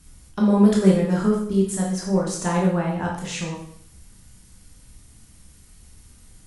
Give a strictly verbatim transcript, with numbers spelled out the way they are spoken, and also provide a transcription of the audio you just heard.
A moment later, the hoofbeats of his horse died away up the shore.